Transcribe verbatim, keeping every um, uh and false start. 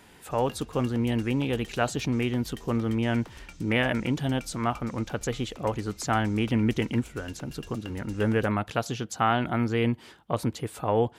V zu konsumieren, weniger die klassischen Medien zu konsumieren, mehr im Internet zu machen und tatsächlich auch die sozialen Medien mit den Influencern zu konsumieren. Und wenn wir da mal klassische Zahlen ansehen aus dem T V,